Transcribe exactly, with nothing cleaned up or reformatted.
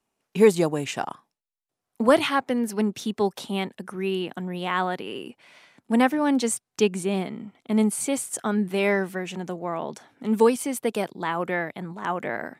Here's Yowei Shaw. What happens when people can't agree on reality? When everyone just digs in and insists on their version of the world, and voices that get louder and louder?